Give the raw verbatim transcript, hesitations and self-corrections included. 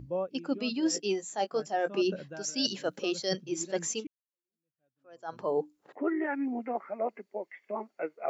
It could be used in psychotherapy to see if a patient is flexible. For example,